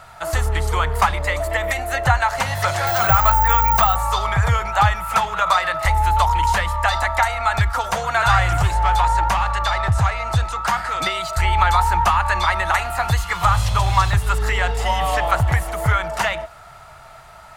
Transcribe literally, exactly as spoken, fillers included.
Das ist nicht nur ein Qualitext, der winselt danach Hilfe. Du laberst irgendwas ohne irgendeinen Flow dabei. Dein Text ist doch nicht schlecht, Alter, geil, mal ne Corona-Line. Du drehst mal was im Bad, deine Zeilen sind so kacke. Nee, ich dreh mal was im Bad, denn meine Lines haben sich gewaschen. Oh Mann, ist das kreativ, shit, was bist du für ein Dreck?